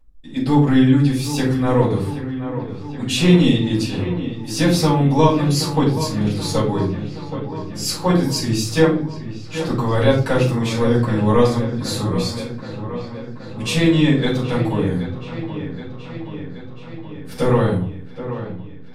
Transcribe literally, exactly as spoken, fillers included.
и добрые люди всех народов. Учения эти все в самом главном сходятся между собой. Сходятся и с тем, что говорят каждому человеку его разум и совесть. Учение — это такое. Второе.